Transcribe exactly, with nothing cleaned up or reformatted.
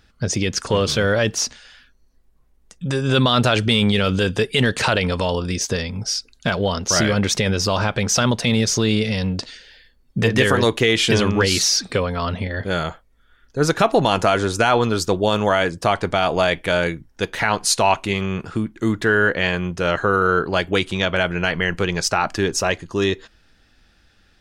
as he gets closer. Mm-hmm. It's the, the montage being, you know, the, the intercutting of all of these things at once. Right. So you understand this is all happening simultaneously, and the different locations. There's a race going on here. Yeah. There's a couple montages. That one, there's the one where I talked about like uh, the Count stalking Hoot- Uther and uh, her like waking up and having a nightmare and putting a stop to it psychically.